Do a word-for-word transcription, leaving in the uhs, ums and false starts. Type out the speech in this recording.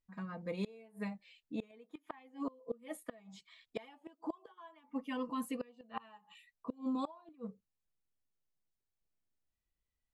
calabresa, e ele que faz o, o restante. E aí eu fico com dó, né? Porque eu não consigo ajudar com o molho.